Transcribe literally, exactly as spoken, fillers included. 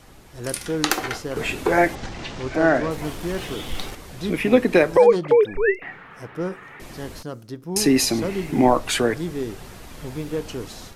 Electrical receptor. Push it back. Alright. So if you look at that, see some marks right.